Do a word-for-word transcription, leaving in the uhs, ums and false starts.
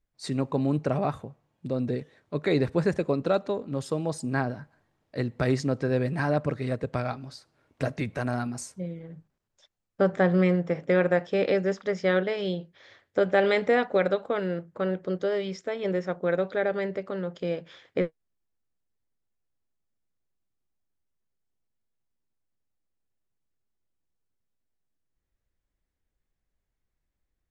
sino como un trabajo, donde, ok, después de este contrato no somos nada. El país no te debe nada porque ya te pagamos. Platita nada más. Eh, Totalmente, de verdad que es despreciable y totalmente de acuerdo con, con el punto de vista y en desacuerdo claramente con lo que eh,